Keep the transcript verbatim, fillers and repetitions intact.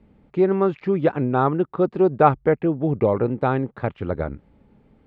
کین منٛز چھُ یہِ انناونہٕ خٲطرٕ دہَ پٮ۪ٹھ وُہ ڈالرَن تانۍ خرچہِ لگان۔